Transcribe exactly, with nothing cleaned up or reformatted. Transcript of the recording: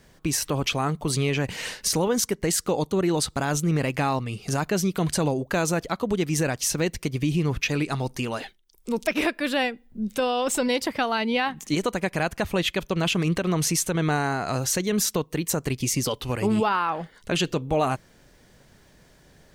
Z toho článku znie, že slovenské Tesco otvorilo s prázdnymi regálmi. Zákazníkom chcelo ukázať, ako bude vyzerať svet, keď vyhynú včely a motýle. No tak akože to som nečakala ani ja. Je to taká krátka flečka, v tom našom internom systéme má sedemstotridsaťtri tisíc otvorení. Wow. Takže to bola